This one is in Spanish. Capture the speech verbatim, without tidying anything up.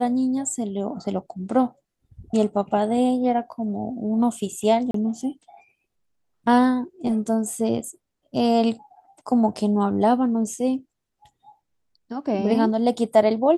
la niña se lo, se lo compró. Y el papá de ella era como un oficial, yo no sé. Ah, entonces él como que no hablaba, no sé, Ok. bregándole quitar el bolso.